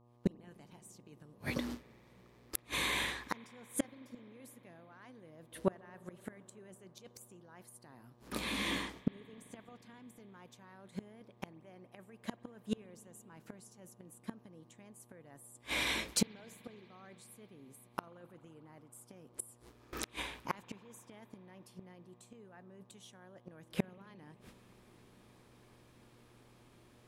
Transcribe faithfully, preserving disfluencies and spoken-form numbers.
We know that has to be the Lord. Until seventeen years ago, I lived what I've referred to as a gypsy lifestyle, moving several times in my childhood, and then every couple of years as my first husband's company transferred us to mostly large cities all over the United States. After his death in nineteen ninety-two, I moved to Charlotte, North Carolina,